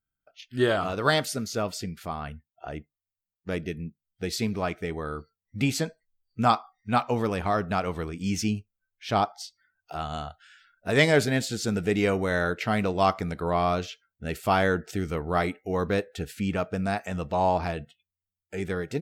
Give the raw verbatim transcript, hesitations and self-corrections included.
Yeah. Uh, the ramps themselves seemed fine. I, they didn't, they seemed like they were decent, not, not overly hard, not overly easy shots. Uh, I think there's an instance in the video where trying to lock in the garage, they fired through the right orbit to feed up in that, and the ball had either it didn't